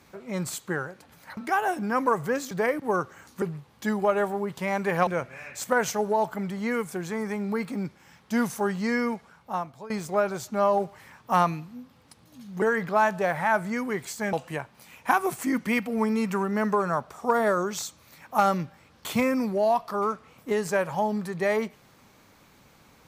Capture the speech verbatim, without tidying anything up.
in spirit. We've got a number of visitors today. We're going to do whatever we can to help. A special welcome to you. If there's anything we can do for you, um, please let us know. Um, very glad to have you. We extend help you. Have a few people we need to remember in our prayers. Um, Ken Walker is at home today.